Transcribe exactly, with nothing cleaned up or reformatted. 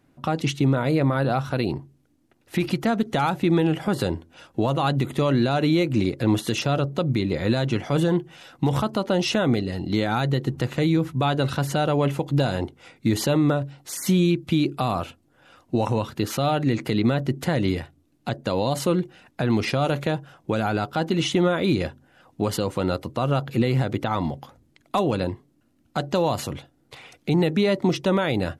علاقات اجتماعية مع الآخرين. في كتاب التعافي من الحزن وضع الدكتور لاري ييغلي المستشار الطبي لعلاج الحزن مخططا شاملا لإعادة التكيف بعد الخسارة والفقدان يسمى سي بي آر، وهو اختصار للكلمات التالية: التواصل، المشاركة، والعلاقات الاجتماعية، وسوف نتطرق إليها بتعمق. أولا، التواصل. إن بيئة مجتمعنا